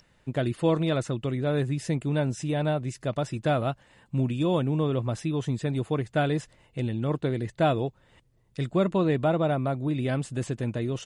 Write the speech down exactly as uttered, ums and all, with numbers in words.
En California, las autoridades dicen que una anciana discapacitada murió en uno de los masivos incendios forestales en el norte del estado. El cuerpo de Barbara McWilliams, de setenta y dos